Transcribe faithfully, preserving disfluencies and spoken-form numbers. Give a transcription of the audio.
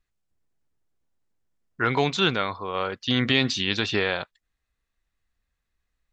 人工智能和基因编辑这些